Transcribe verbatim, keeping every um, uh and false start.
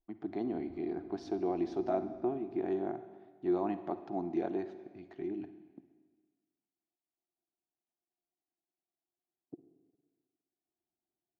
muy pequeño y que después se globalizó tanto y que haya llegado a un impacto mundial es, es increíble.